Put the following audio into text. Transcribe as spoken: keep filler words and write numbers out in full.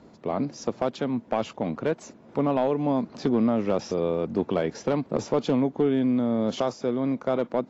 plan, să facem pași concreți. Până la urmă, sigur, n-aș vrea să duc la extrem, dar să facem lucruri în șase luni care poate